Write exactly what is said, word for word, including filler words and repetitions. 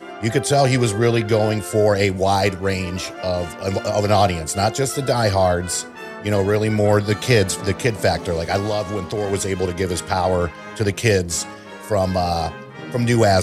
You could tell he was really going for a wide range of, of, of an audience, not just the diehards, you know, really more the kids, the kid factor. Like, I love when Thor was able to give his power to the kids from, uh, from New Asgard.